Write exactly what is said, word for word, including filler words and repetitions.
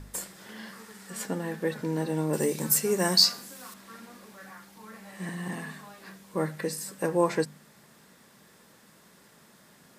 This one I've written, I don't know whether you can see that. Uh, work is uh, water.